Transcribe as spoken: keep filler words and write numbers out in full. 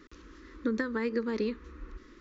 Ну давай, говори.